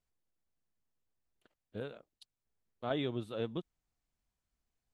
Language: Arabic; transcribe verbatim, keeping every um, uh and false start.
ايوه بز... بص